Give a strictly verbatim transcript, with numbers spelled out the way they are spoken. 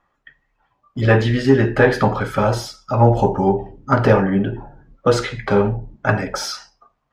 Il a divisé les textes en préfaces, avant-propos, interludes, post-scriptum, annexes.